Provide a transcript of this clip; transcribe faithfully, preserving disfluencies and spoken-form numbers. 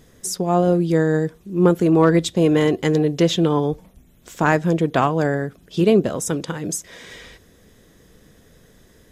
swallow your monthly mortgage payment and an additional five hundred dollars heating bill sometimes.